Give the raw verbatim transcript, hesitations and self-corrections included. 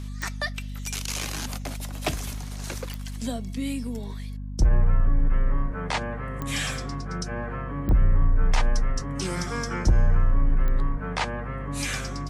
The big one.